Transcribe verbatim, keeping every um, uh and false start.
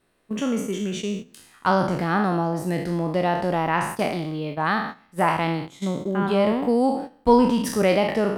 Čo myslíš, Miši? Ale tak áno, mali sme tu moderátora Rastia Ilieva, zahraničnú úderku, politickú redaktorku